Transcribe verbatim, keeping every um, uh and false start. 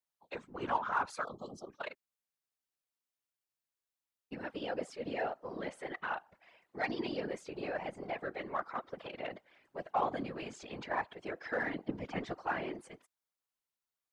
if we don't have certain things in place. You have a yoga studio, listen up. Running a yoga studio has never been more complicated. With all the new ways to interact with your current and potential clients, it's